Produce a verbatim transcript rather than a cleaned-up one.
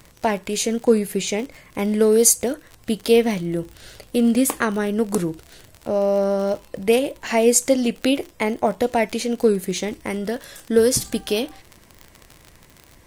partition coefficient and lowest pK value in this amino group. Uh, the highest lipid and outer partition coefficient and the lowest pK